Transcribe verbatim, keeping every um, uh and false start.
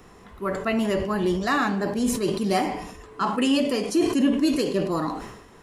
ஒட் பண்ணி வைப்போம் இல்லைங்களா, அந்த பீஸ் வைக்கல, அப்படியே தைச்சி திருப்பி தைக்க போகிறோம்.